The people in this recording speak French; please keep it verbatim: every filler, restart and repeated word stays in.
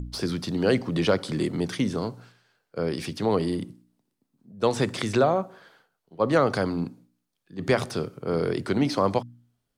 ces outils numériques, ou déjà qu'ils les maîtrisent. Hein. Euh, effectivement, et dans cette crise-là, on voit bien quand même les pertes euh, économiques sont importantes.